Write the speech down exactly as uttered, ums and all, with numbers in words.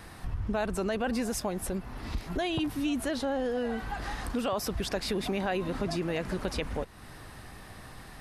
Bardzo, najbardziej ze słońcem. No i widzę, że dużo osób już tak się uśmiecha i wychodzimy, jak tylko ciepło.